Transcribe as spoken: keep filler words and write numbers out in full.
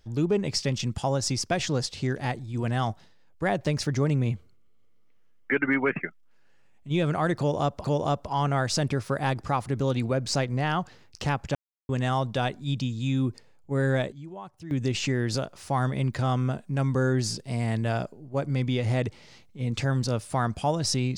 Lubin Extension Policy Specialist here at U N L. Brad, thanks for joining me. Good to be with you. And you have an article up, up on our Center for Ag Profitability website now, cap dot U N L dot E D U, where uh, you walk through this year's uh, farm income numbers and uh, what may be ahead in terms of farm policy.